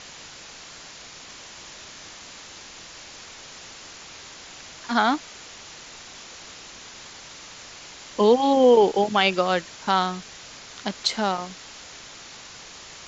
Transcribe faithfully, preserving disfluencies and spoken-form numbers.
हाँ। ओ oh my God, हाँ। अच्छा।